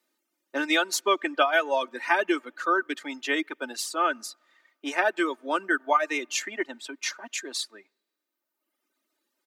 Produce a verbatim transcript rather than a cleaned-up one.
And in the unspoken dialogue that had to have occurred between Jacob and his sons, he had to have wondered why they had treated him so treacherously.